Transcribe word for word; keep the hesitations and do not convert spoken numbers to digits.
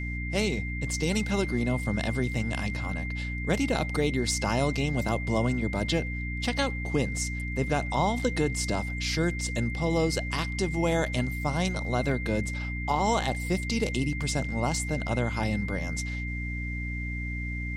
Hey, it's Danny Pellegrino from Everything Iconic. Ready to upgrade your style game without blowing your budget? Check out Quince. They've got all the good stuff, shirts and polos, activewear, and fine leather goods, all at fifty to eighty percent less than other high-end brands.